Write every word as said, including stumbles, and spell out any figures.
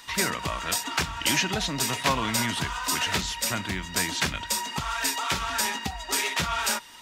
hear about it, you should listen to the following music, which has plenty of bass in it.